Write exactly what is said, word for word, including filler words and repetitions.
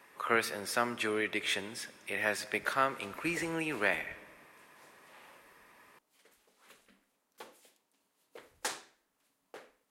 Of course, in some jurisdictions, it has become increasingly rare.